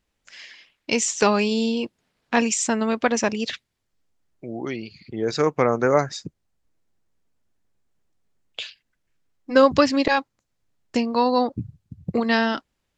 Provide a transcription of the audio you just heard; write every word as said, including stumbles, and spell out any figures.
Estoy alistándome para salir. Uy, ¿y eso? ¿Para dónde vas? No, pues mira, tengo una